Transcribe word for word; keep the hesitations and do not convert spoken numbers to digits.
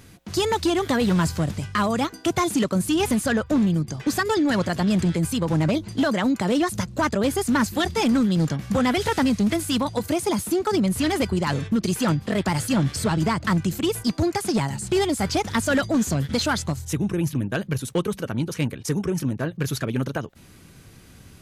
¿Quién no quiere un cabello más fuerte? Ahora, ¿qué tal si lo consigues en solo un minuto? Usando el nuevo tratamiento intensivo Bonabel, logra un cabello hasta cuatro veces más fuerte en un minuto. Bonabel Tratamiento Intensivo ofrece las cinco dimensiones de cuidado: nutrición, reparación, suavidad, antifrizz y puntas selladas. Pídelo en sachet a solo un sol, de Schwarzkopf. Según prueba instrumental versus otros tratamientos Henkel. Según prueba instrumental versus cabello no tratado.